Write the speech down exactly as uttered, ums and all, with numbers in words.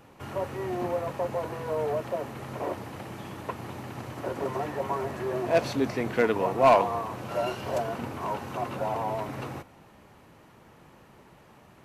Absolutely incredible. Wow.